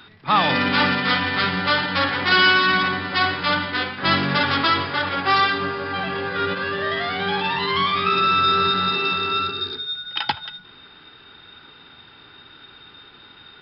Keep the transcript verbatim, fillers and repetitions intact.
Powell.